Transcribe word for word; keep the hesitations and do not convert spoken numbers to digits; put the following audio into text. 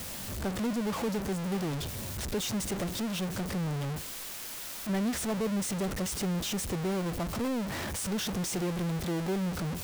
как люди выходят из дверей, в точности таких же, как и мумии. На них свободно сидят костюмы чисто белого покроя с вышитым серебряным треугольником